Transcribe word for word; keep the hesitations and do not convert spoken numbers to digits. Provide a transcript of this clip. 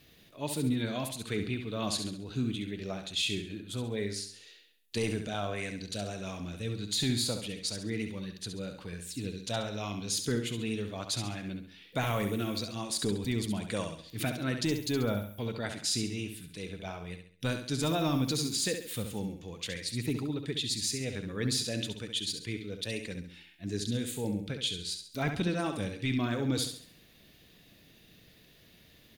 often, you know, after the Queen, people would ask, you know, well, who would you really like to shoot? And it was always David Bowie and the Dalai Lama. They were the two subjects I really wanted to work with. You know, the Dalai Lama, the spiritual leader of our time, and Bowie, when I was at art school, he was my god. In fact, and I did do a holographic C D for David Bowie, but the Dalai Lama doesn't sit for formal portraits. If you think all the pictures you see of him are incidental pictures that people have taken, and there's no formal pictures, I put it out there. It'd be my almost